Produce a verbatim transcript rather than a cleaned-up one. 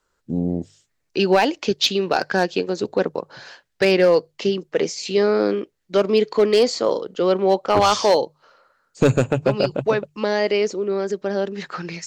Uf, Igual que chimba, cada quien con su cuerpo, pero qué impresión dormir con eso. Yo duermo boca ush. abajo. Como hijo de madres uno hace para dormir con eso.